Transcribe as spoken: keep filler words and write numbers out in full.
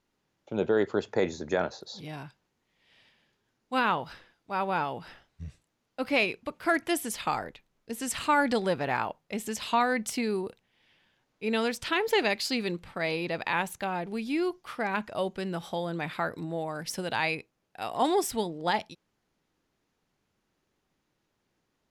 from the very first pages of Genesis. Yeah. Wow. Wow, wow. Okay, but Kurt, this is hard. This is hard to live it out. This is hard to, you know, there's times I've actually even prayed. I've asked God, will you crack open the hole in my heart more so that I almost will let